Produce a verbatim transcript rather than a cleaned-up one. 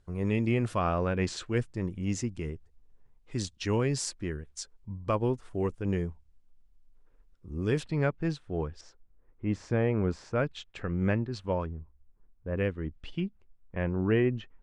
an Indian file at a swift and easy gait, his joyous spirits bubbled forth anew. Lifting up his voice, he sang with such tremendous volume that every peak and ridge